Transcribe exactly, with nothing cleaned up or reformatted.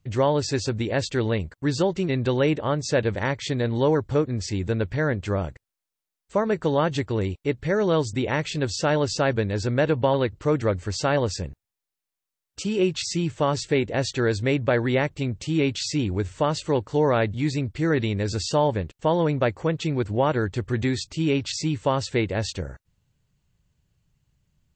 hydrolysis of the ester link, resulting in delayed onset of action and lower potency than the parent drug. Pharmacologically, it parallels the action of psilocybin as a metabolic prodrug for psilocin. T H C phosphate ester is made by reacting T H C with phosphoryl chloride using pyridine as a solvent, following by quenching with water to produce T H C phosphate ester.